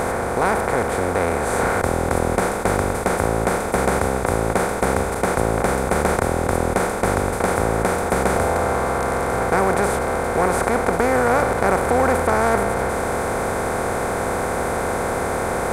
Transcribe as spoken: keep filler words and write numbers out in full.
life coaching days. I would just want to scoop the beer up at a forty-five